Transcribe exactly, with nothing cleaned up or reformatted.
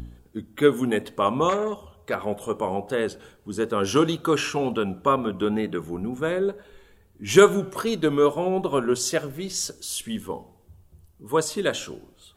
que vous n'êtes pas mort, car entre parenthèses, vous êtes un joli cochon de ne pas me donner de vos nouvelles, je vous prie de me rendre le service suivant. Voici la chose.